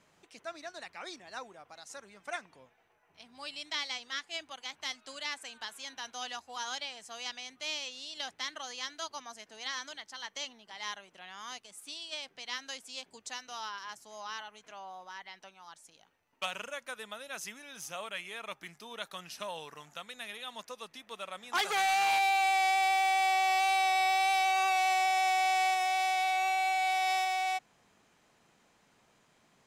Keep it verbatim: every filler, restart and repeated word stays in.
Que está mirando la cabina, Laura, para ser bien franco. Es muy linda la imagen porque a esta altura se impacientan todos los jugadores, obviamente, y lo están rodeando como si estuviera dando una charla técnica al árbitro, ¿no? Que sigue esperando y sigue escuchando a, a su árbitro, para Antonio García. Barraca de madera civil, ahora hierros, pinturas con showroom. También agregamos todo tipo de herramientas. ¡Ay, gol!